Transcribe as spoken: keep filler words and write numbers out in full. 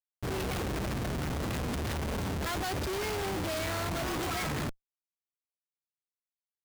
How about you, Gail? What did you get?